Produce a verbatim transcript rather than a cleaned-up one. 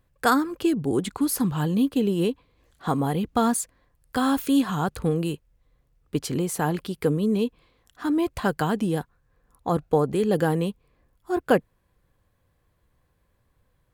کام کے بوجھ کو سنبھالنے کے لیے ہمارے پاس کافی ہاتھ ہوں گے۔ پچھلے سال کی کمی نے ہمیں تھکا دیا اور پودے لگانے اور کٹ